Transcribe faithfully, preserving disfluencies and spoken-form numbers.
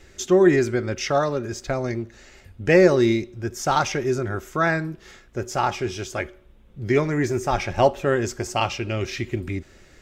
The story has been that Charlotte is telling Bayley that Sasha isn't her friend, that Sasha is just like, the only reason Sasha helps her is because Sasha knows she can beat.